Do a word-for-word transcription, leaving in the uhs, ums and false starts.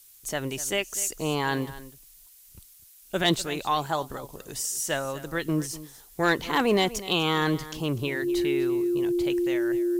seventy-six, and eventually all hell broke loose. So the Britons weren't having it and came here to, you know, take their